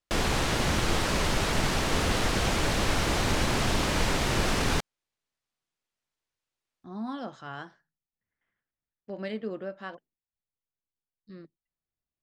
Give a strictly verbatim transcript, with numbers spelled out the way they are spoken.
อ๋อเหรอคะโบไม่ได้ดูด้วยภาคอืม